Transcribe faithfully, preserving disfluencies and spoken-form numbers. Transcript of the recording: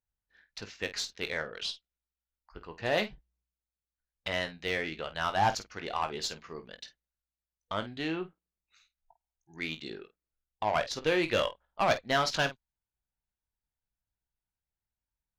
to fix the errors. Click OK. And there you go. Now that's a pretty obvious improvement. Undo, redo. All right, so there you go. All right, now it's time